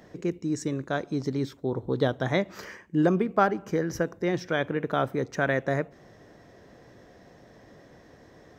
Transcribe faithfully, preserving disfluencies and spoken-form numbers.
कि तीस इनका ईजिली स्कोर हो जाता है। लंबी पारी खेल सकते हैं, स्ट्राइक रेट काफ़ी अच्छा रहता है।